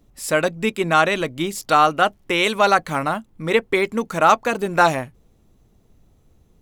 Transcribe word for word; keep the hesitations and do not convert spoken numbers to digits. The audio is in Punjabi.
ਸੜਕ ਦੇ ਕਿਨਾਰੇ ਲੱਗੀ ਸਟਾਲ ਦਾ ਤੇਲ ਵਾਲਾ ਖਾਣਾ ਮੇਰੇ ਪੇਟ ਨੂੰ ਖ਼ਰਾਬ ਕਰ ਦਿੰਦਾ ਹੈ।